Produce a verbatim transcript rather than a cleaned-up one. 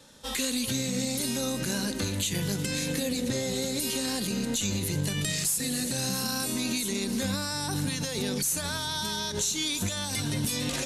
కరిగే లోగా ఈ క్షణం గడిపేయాలి జీవితం శిలగా మిగిలే నా హృదయం సాక్షిగా